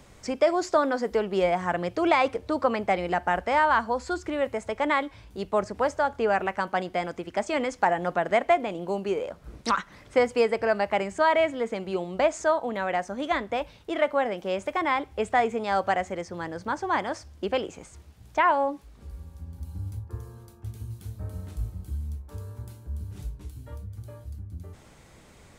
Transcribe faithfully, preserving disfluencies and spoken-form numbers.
Si te gustó, no se te olvide dejarme tu like, tu comentario en la parte de abajo, suscribirte a este canal y por supuesto activar la campanita de notificaciones para no perderte de ningún video. Se despide de Colombia Karen Suárez, les envío un beso, un abrazo gigante y recuerden que este canal está diseñado para seres humanos más humanos y felices. ¡Chao!